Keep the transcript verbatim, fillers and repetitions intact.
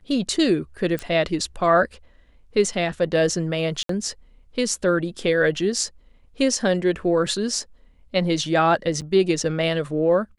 He, too, could have had his park, his half a dozen mansions, his thirty carriages, his hundred horses, and his yacht as big as a man-of-war.